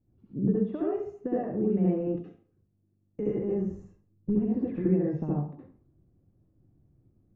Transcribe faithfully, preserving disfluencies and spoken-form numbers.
The choice that we make is we have to treat ourselves.